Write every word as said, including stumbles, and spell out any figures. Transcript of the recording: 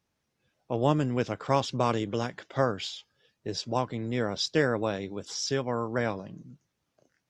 A woman with a crossbody black purse is walking near a stairway with silver railing.